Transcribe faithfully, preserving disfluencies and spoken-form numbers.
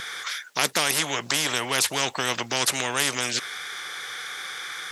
I thought he would be the Wes Welker of the Baltimore Ravens.